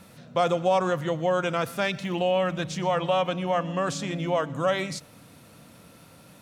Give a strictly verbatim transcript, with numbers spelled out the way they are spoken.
by the water of your word. And I thank you, Lord, that you are love and you are mercy and you are grace.